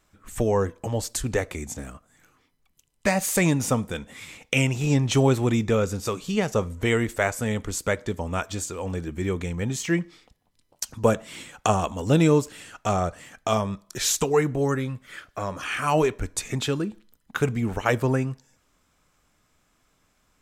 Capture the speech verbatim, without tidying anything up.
for almost two decades now. That's saying something. And he enjoys what he does. And so he has a very fascinating perspective on not just only the video game industry, but uh, millennials, uh, um, storyboarding, um, how it potentially could be rivaling